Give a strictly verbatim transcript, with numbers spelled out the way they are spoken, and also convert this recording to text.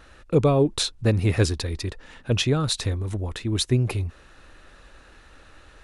"About—" Then he hesitated, and she asked him of what he was thinking.